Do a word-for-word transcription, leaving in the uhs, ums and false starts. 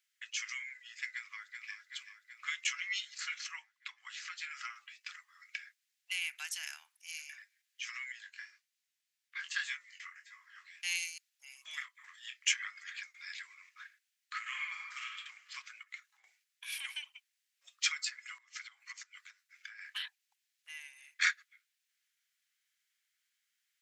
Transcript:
주름이 생겨서 이렇게 좀 그 주름이 있을수록 더 멋있어지는 사람도 있더라고요. 근데 네, 맞아요. 예. 네, 주름이 이렇게 팔자주름이라고 그러죠. 여기 네, 네. 코 옆으로 입 주변으로 이렇게 내려오는 그런 좀 없었으면 좋겠고 목처짐 이런 것도 좀 없었으면 좋겠는데 네.